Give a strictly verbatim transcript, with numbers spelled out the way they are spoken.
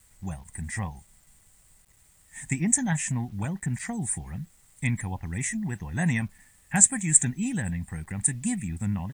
well control. The International Well Control Forum, in cooperation with Oilenium, has produced an e-learning program to give you the knowledge